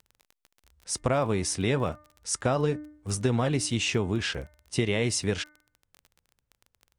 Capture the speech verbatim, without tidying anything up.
Справа и слева скалы вздымались еще выше, теряясь в вершинах.